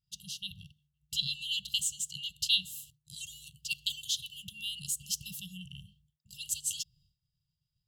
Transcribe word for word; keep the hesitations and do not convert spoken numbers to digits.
geschrieben. Die E-Mail-Adresse ist inaktiv oder die angeschriebene Domain ist nicht mehr vorhanden. Grundsätzlich